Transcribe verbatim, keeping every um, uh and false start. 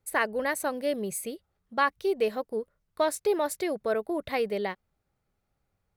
ଶାଗୁଣା ସଙ୍ଗେ ମିଶି ବାକୀ ଦେହକୁ କଷ୍ଟେମଷ୍ଟେ ଉପରକୁ ଉଠାଇଦେଲା ।